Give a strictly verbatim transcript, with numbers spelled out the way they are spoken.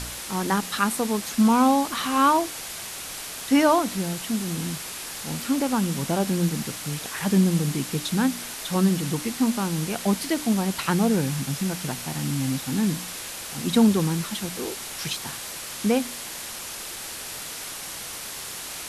어, not possible tomorrow. How? 돼요, 돼요, 충분히. 어, 상대방이 못 알아듣는 분도 있고 알아듣는 분도 있겠지만 저는 이제 높게 평가하는 게 어찌됐건 간에 단어를 한번 생각해 봤다라는 면에서는 어, 이 정도만 하셔도 굿이다. 네.